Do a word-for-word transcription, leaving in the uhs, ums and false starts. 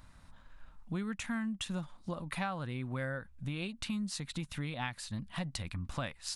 We returned to the locality where the eighteen sixty-three accident had taken place.